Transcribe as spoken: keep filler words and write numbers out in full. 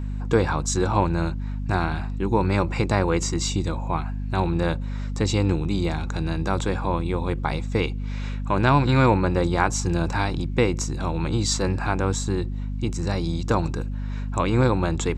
对好之后呢，那如果没有佩戴维持器的话，那我们的这些努力啊，可能到最后又会白费。哦，那因为我们的牙齿呢，它一辈子哦，我们一生它都是一直在移动的。哦，因为我们嘴